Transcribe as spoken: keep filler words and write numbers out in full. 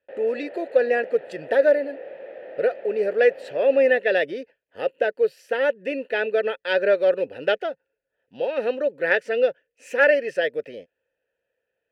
टोलीको कल्याणको चिन्ता गरेनन् र उनीहरूलाई छ महिनाका लागि हप्ताको सात दिन काम गर्न आग्रह गर्नुभन्दा त म हाम्रो ग्राहकसँग साह्रै रिसाएको थिएँ।